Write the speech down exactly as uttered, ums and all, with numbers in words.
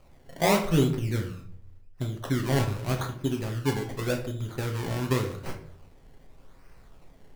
Operating them and Q one, I consider them good for letting you send your own birds.